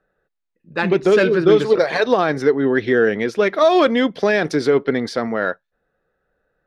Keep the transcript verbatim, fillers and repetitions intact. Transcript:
That but those, itself is those were the headlines that we were hearing. Is like, oh, a new plant is opening somewhere.